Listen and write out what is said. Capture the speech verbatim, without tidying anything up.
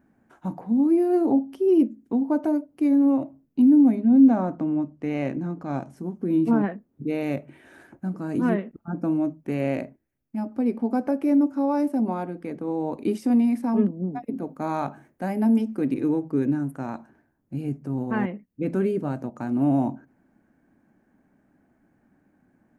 あ、こういう大きい、大型系の犬もいるんだと思って、なんかすごく印象的はい。で、なんかいいはい。なと思って、やっぱり小型犬の可愛さもあるけど、一緒に散歩しうんうん。たりとか、ダイナミックに動く、なんか、えっと、はい。レトリーバーとかの、